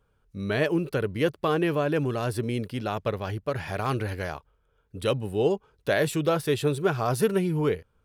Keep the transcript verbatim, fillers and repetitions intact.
میں ان تربیت پانے والے ملازمین کی لاپرواہی پر حیران رہ گیا جب وہ طے شدہ سیشنز میں حاضر نہیں ہوئے۔